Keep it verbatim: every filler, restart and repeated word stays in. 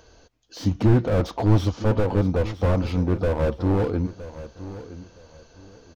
Sie gilt als große Förderin der spanischen Literatur in